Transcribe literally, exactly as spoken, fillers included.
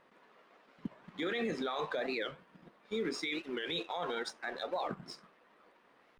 During his long career, he received many honors and awards.